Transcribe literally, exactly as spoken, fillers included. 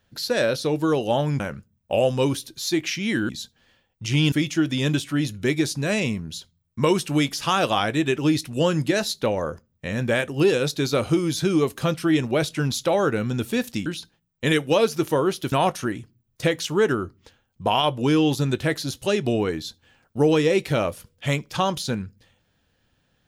success over a long time, almost six years. Gene featured the industry's biggest names. Most weeks highlighted at least one guest star, and that list is a who's who of country and western stardom in the fifties, and it was the first of Autry, Tex Ritter, Bob Wills and the Texas Playboys, Roy Acuff, Hank Thompson,